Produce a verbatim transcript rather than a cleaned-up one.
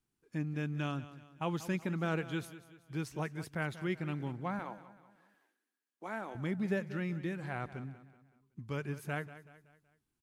And then uh, I was thinking about it just, just like this past week, and I'm going, wow, wow, maybe that dream did happen, but it's act-